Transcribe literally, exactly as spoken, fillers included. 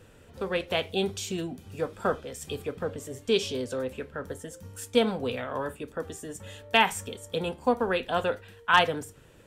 incorporate that into your purpose. If your purpose is dishes, or if your purpose is stemware, or if your purpose is baskets, and incorporate other items